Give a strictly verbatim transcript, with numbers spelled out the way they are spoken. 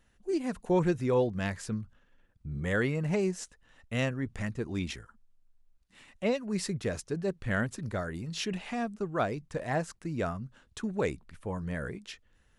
we have quoted the old maxim, marry in haste and repent at leisure. And we suggested that parents and guardians should have the right to ask the young to wait before marriage,